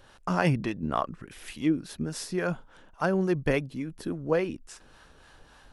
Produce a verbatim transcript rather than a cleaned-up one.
"I did not refuse, monsieur. I only begged you to wait."